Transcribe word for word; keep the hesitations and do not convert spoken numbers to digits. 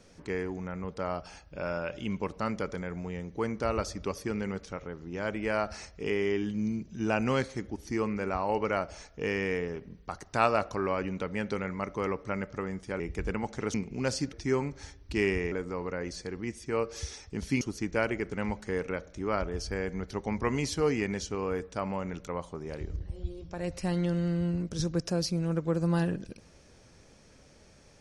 que es una nota eh, importante a tener muy en cuenta, la situación de nuestra red viaria, el, la no ejecución de las obras eh, pactadas con los ayuntamientos en el marco de los planes provinciales, que tenemos que resolver una situación que de obras y servicios, en fin, suscitar y que tenemos que reactivar. Ese es nuestro compromiso y en eso estamos en el trabajo diario. Y para este año un presupuesto, si no recuerdo mal,